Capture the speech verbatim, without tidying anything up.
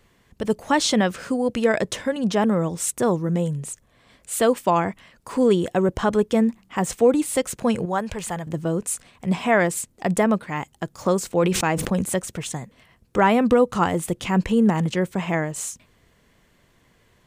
But the question of who will be our Attorney General still remains. So far, Cooley, a Republican, has forty-six point one percent of the votes, and Harris, a Democrat, a close forty-five point six percent. Brian Brokaw is the campaign manager for Harris.